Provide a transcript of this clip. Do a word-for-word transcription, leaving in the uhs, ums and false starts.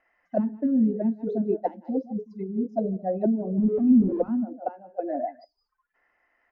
Tracta de diversos habitatges distribuïts a l'interior del nucli urbà del Pla del Penedès.